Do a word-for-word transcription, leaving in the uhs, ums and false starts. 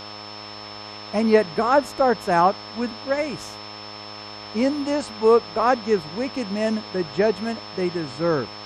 And yet God starts out with grace. In this book, God gives wicked men the judgment they deserve.